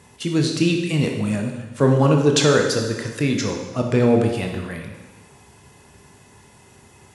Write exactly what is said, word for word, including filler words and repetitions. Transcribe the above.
He was deep in it when, from one of the turrets of the cathedral, a bell began to ring.